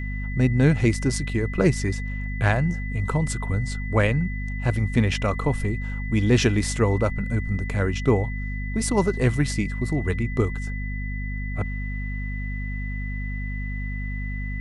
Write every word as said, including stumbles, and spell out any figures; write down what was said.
made no haste to secure places, and, in consequence, when, having finished our coffee, we leisurely strolled up and opened the carriage door, we saw that every seat was already booked.